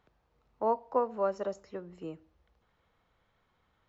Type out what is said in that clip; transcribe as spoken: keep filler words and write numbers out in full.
окко возраст любви